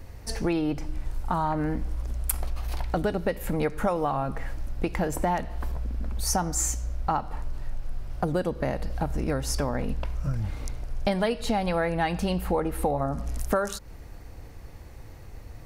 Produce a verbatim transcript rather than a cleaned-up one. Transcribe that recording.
Just read um, a little bit from your prologue, because that sums up a little bit of the, your story. Right. In late January nineteen forty-four, first